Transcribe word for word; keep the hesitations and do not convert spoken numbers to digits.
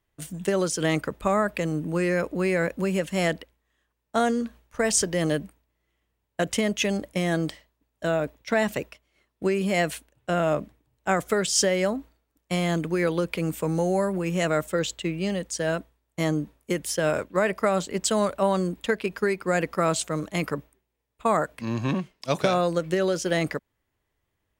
villas at Anchor Park, and we're, we are we have had unprecedented attention and uh, traffic. We have uh, our first sale, and we are looking for more. We have our first two units up, and it's uh, right across. It's on, on Turkey Creek, right across from Anchor Park. Mm-hmm. Okay. Called the Villas at Anchor.